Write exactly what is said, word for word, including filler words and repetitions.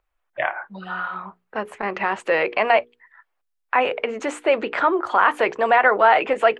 Yeah. Wow, that's fantastic. And I I just, they become classics no matter what, because like